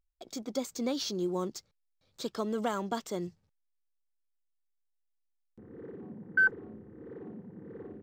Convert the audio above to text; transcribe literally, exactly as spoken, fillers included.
selected the destination you want, click on the round button.